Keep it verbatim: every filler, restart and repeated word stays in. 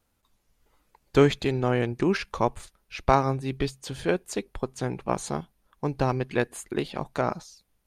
Durch den neuen Duschkopf sparen Sie bis zu vierzig Prozent Wasser und damit letztlich auch Gas.